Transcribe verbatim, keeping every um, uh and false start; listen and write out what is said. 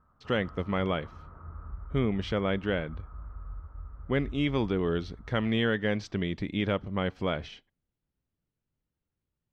strength of my life. Whom shall I dread? When evildoers come near against me to eat up my flesh,